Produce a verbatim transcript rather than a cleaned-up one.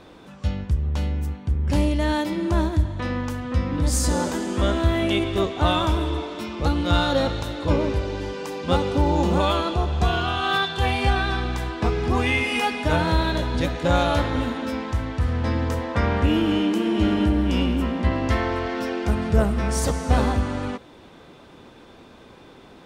Kailanman, nasaan man ito ang pangarap ko, makuha mo pa kaya ako'y akan at yakapin. Mm-hmm. Hanggang sa pag